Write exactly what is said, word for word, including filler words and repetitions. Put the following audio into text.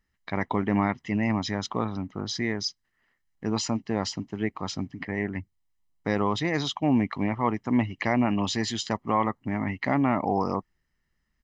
Caracol de mar tiene demasiadas cosas, entonces sí, es, es bastante, bastante rico, bastante increíble. Pero sí, eso es como mi comida favorita mexicana. No sé si usted ha probado la comida mexicana o de otra.